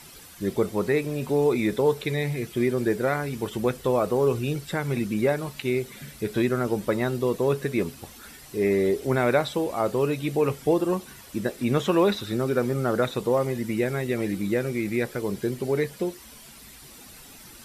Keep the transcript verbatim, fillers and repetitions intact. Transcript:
del cuerpo técnico y de todos quienes estuvieron detrás, y por supuesto a todos los hinchas melipillanos que estuvieron acompañando todo este tiempo. Eh, un abrazo a todo el equipo de Los Potros, y, y no solo eso, sino que también un abrazo a toda melipillana y a melipillano que hoy día está contento por esto,